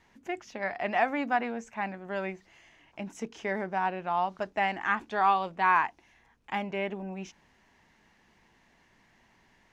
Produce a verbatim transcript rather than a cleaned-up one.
picture. And everybody was kind of really insecure about it all. But then after all of that ended, when we